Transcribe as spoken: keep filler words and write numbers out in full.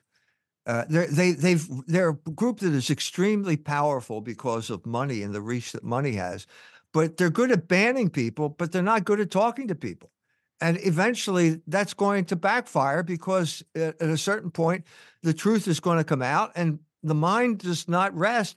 Uh, they they've they're a group that is extremely powerful because of money and the reach that money has, but they're good at banning people, but they're not good at talking to people, and eventually that's going to backfire because at, at a certain point the truth is going to come out, and the mind does not rest